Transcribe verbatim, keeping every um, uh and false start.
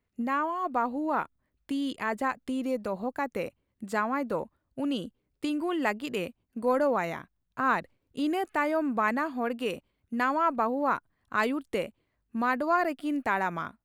ᱱᱟᱣᱟ ᱵᱟᱹᱦᱩᱣᱟᱜ ᱛᱤ ᱟᱡᱟᱜ ᱛᱤᱨᱮ ᱫᱚᱦᱚ ᱠᱟᱛᱮ ᱡᱟᱣᱟᱭ ᱫᱚ ᱩᱱᱤ ᱛᱤᱸᱜᱩᱱ ᱞᱟᱹᱜᱤᱫ ᱮ ᱜᱚᱲᱚ ᱟᱭᱟ ᱟᱨ ᱤᱱᱟᱹ ᱛᱟᱭᱚᱢ ᱵᱟᱱᱟ ᱦᱚᱲ ᱜᱮ ᱱᱟᱣᱟ ᱵᱟᱹᱦᱩᱣᱟᱜ ᱟᱹᱭᱩᱨ ᱛᱮ ᱢᱟᱰᱣᱟ ᱨᱮᱠᱤᱱ ᱛᱟᱲᱟᱢᱟ ᱾